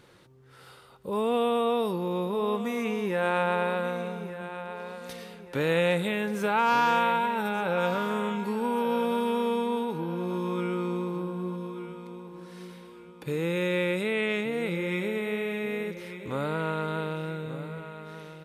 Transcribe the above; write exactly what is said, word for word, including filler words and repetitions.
Oh, Mia, pengen guru, pet